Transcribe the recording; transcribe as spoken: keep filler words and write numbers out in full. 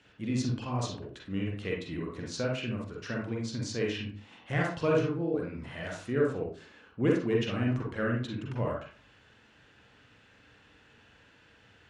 it is impossible to communicate to you a conception of the trembling sensation, half pleasurable and half fearful, with which I am preparing to depart.